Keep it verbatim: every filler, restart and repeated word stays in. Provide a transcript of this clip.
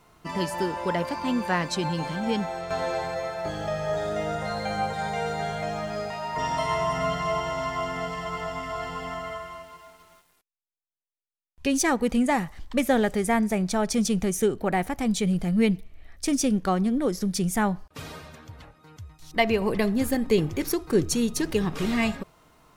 Thời sự của Đài Phát thanh và Truyền hình Thái Nguyên. Kính chào quý thính giả, bây giờ là thời gian dành cho chương trình thời sự của Đài Phát thanh Truyền hình Thái Nguyên. Chương trình có những nội dung chính sau. Đại biểu Hội đồng Nhân dân tỉnh tiếp xúc cử tri trước kỳ họp thứ hai.